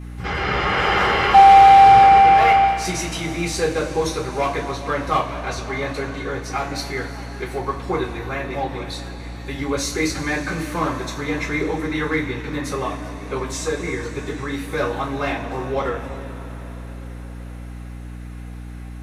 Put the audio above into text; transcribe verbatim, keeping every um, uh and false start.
C C T V said that most of the rocket was burnt up as it re-entered the Earth's atmosphere before reportedly landing in Maldives. The U S Space Command confirmed its re-entry over the Arabian Peninsula, though it said here the debris fell on land or water.